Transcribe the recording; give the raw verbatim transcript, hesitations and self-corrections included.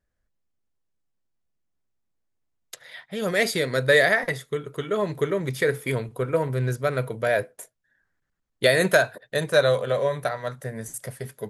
ايوه ماشي، ما تضايقهاش، كل كلهم كلهم بيتشرب فيهم، كلهم بالنسبه لنا كوبايات. يعني انت انت لو لو قمت عملت نسكافيه في